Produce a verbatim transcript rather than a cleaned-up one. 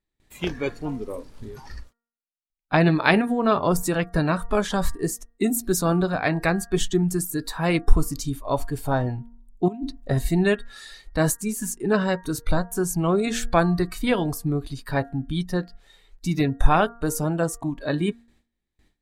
Viel Beton drauf hier. Einem Einwohner aus direkter Nachbarschaft ist insbesondere ein ganz bestimmtes Detail positiv aufgefallen. Und er findet, dass dieses innerhalb des Platzes neue spannende Querungsmöglichkeiten bietet, die den Park besonders gut erlebt.